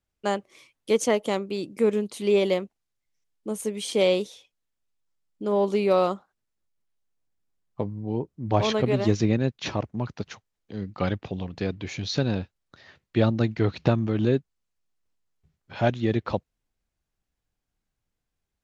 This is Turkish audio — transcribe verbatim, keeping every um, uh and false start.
Ben geçerken bir görüntüleyelim. Nasıl bir şey? Ne oluyor? Abi bu Ona başka bir göre. gezegene çarpmak da çok e, garip olur diye düşünsene. Bir anda gökten böyle her yeri